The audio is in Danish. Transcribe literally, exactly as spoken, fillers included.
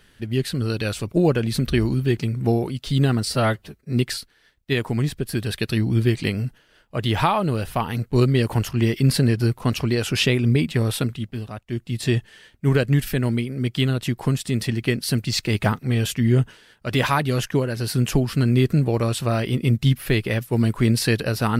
virksomheder, deres forbrugere, der ligesom driver udvikling, hvor i Kina har man sagt, niks, det er Kommunistpartiet, der skal drive udviklingen. Og de har jo noget erfaring, både med at kontrollere internettet, kontrollere sociale medier, som de er blevet ret dygtige til. Nu er der et nyt fænomen med generativ kunstig intelligens, som de skal i gang med at styre. Og det har de også gjort altså siden to tusind nitten, hvor der også var en, en deepfake-app, hvor man kunne indsætte altså